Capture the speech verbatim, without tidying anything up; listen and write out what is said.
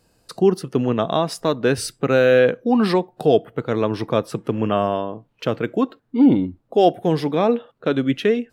scurt săptămâna asta despre un joc co-op pe care l-am jucat săptămâna ce a trecut. Mm. Co-op conjugal, ca de obicei.